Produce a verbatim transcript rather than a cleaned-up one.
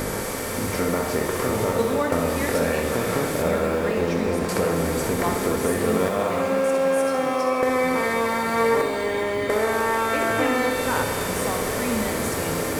dramatic profound the Lord hears me. Uh, great trees and lots of sleep.